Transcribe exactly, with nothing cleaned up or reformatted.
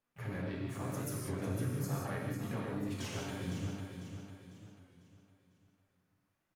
kann ja die Fortsetzung der Untersuchungsarbeiten wiederum nicht stattfinden.